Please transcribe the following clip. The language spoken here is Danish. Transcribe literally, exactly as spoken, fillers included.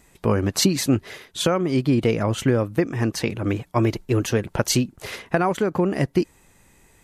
Boje Mathiesen, som ikke i dag afslører, hvem han taler med om et eventuelt parti. Han afslører kun, at det